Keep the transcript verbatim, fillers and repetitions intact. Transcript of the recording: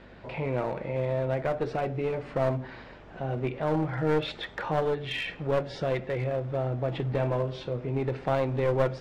Volcano, and I got this idea from uh, the Elmhurst College website. They have uh, a bunch of demos, so if you need to find their website